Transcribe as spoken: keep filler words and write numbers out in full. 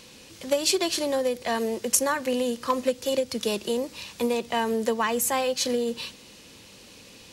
They should actually know that um, it's not really complicated to get in, and that um, the Y S I actually